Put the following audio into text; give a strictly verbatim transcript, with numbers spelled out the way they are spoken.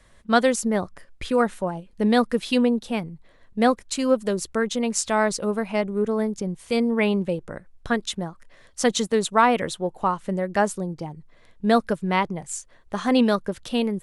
Mother's milk, Purefoy, the milk of human kin. Milk two of those burgeoning stars overhead rutilant in thin rain vapor, punch milk, such as those rioters will quaff in their guzzling den. Milk of madness, the honey milk of Canaan's